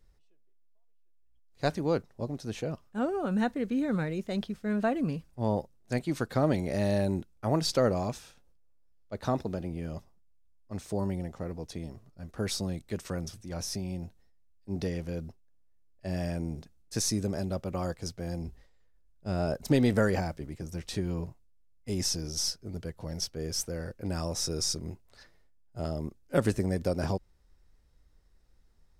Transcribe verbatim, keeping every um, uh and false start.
Kathy Wood, welcome to the show. Oh, I'm happy to be here, Marty. Thank you for inviting me. Well, thank you for coming. And I want to start off by complimenting you on forming an incredible team. I'm personally good friends with Yassine and David, and to see them end up at ARK has been, uh, it's made me very happy because they're two aces in the Bitcoin space. Their analysis and um, everything they've done to help